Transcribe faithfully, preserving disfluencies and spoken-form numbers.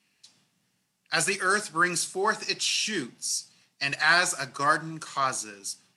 As the earth brings forth its shoots, and as a garden causes